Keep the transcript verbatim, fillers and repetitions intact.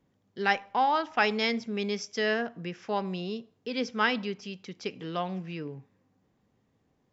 like all Finance Minister before me it is my duty to take the long view